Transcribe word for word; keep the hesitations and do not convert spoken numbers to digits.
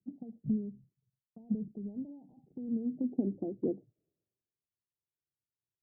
Einfallsviel war durch besondere Abschirmung gekennzeichnet.